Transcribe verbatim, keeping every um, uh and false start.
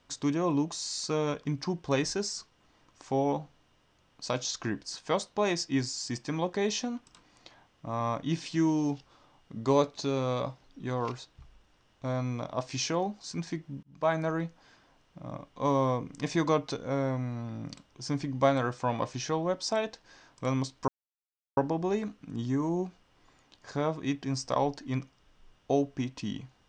Studio looks uh, in two places for such scripts. First place is system location. Uh, if you got uh, your an official synfig binary, uh, uh, if you got um, synfig binary from official website, then most pro probably you have it installed in O P T.